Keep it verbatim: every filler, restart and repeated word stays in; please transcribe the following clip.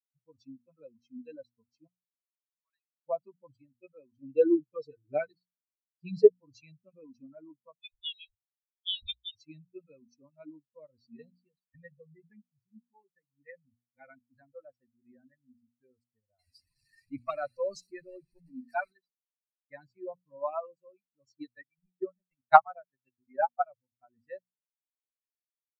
por ciento en reducción de la extorsión, cuatro por ciento en reducción del hurto a celulares, quince por ciento en reducción al hurto a por ciento en reducción al hurto a residencias. En el dos mil veinticinco seguiremos garantizando la seguridad en el municipio de Dos Quebradas. Y para todos quiero hoy comunicarles que han sido aprobados hoy los siete mil millones en cámaras de seguridad para fortalecer